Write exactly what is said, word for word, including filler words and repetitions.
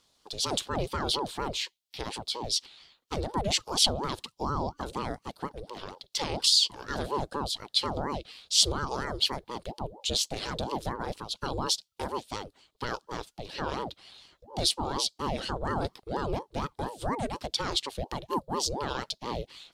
It is on twenty thousand French casualties, and the British also left all of their equipment behind. Tanks, other vehicles, artillery, small arms, right? People just, they had to leave their rifles. Almost everything got left behind. This was a heroic moment that averted a catastrophe, but it was not a